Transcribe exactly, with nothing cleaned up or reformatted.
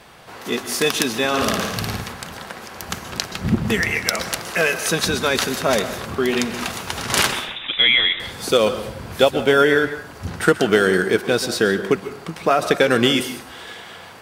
It cinches down on it. There you go. And it cinches nice and tight, creating... So, double barrier, triple barrier if necessary. Put, put plastic underneath